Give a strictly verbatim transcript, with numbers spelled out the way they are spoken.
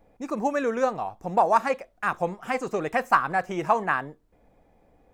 นี่คุณพูดไม่รู้เรื่องเหรอผมบอกว่าให้อ่ะผมให้สุดๆเลยแค่สามนาทีเท่านั้น